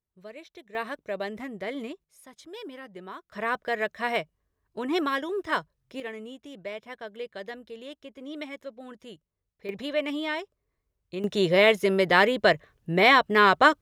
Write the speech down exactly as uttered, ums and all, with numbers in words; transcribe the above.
वरिष्ठ ग्राहक प्रबंधन दल ने सच में मेरा दिमाग खराब कर रखा है। उन्हें मालूम था कि रणनीति बैठक अगले कदम के लिए कितनी महत्वपूर्ण थी, फिर भी वे नहीं आए। इनकी गैर जिम्मेदारी पर मैं अपना आपा